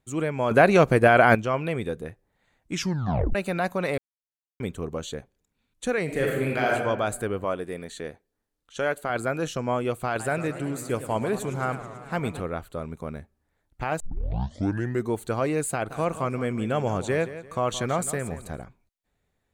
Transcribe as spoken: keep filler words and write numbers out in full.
زور مادر یا پدر انجام نمیداده. ایشون نه که نکنه اینطور باشه. چرا این طفل اینقدر وابسته به والدینشه؟ شاید فرزند شما یا فرزند دوست یا فامیلتون هم همینطور رفتار میکنه. پس به گفته های سرکار خانم مینا مهاجر، کارشناس محترم.